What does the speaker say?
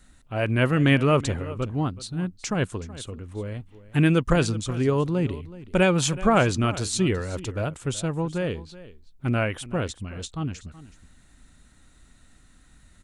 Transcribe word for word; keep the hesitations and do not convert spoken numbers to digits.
I had never made love to her but once, in a trifling sort of way, and in the presence of the old lady, but I was surprised not to see her after that for several days, and I expressed my astonishment.